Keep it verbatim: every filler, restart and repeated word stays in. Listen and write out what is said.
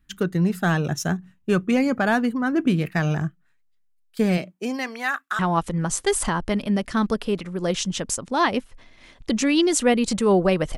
σκοτεινή θάλασσα, η οποία για παράδειγμα δεν πήγε καλά. Και είναι μια... How often must this happen in the complicated relationships of life? The dream is ready to do away with